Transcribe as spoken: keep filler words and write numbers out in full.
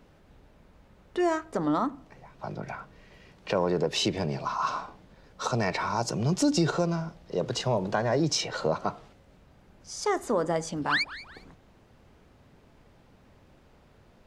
对啊，怎么了？哎呀，范组长，这我就得批评你了啊！喝奶茶怎么能自己喝呢？也不请我们大家一起喝。下次我再请吧。